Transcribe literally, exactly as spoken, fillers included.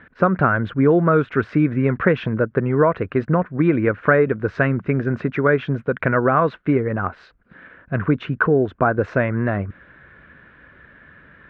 Sometimes we almost receive the impression that the neurotic is not really afraid of the same things and situations that can arouse fear in us, and which he calls by the same name.